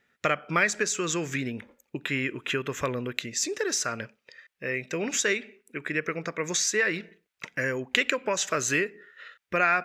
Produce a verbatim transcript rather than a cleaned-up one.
para mais pessoas ouvirem o que, o que eu tô falando aqui. Se interessar, né? É, então, eu não sei. Eu queria perguntar para você aí, é, o que que eu posso fazer para